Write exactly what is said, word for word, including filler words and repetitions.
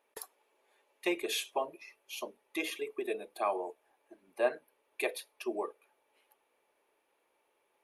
Take a sponge, some dish liquid and a towel, and then get to work.